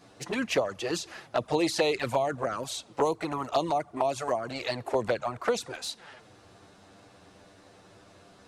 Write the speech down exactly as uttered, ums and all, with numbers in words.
New charges. Uh, police say Evard Rouse broke into an unlocked Maserati and Corvette on Christmas.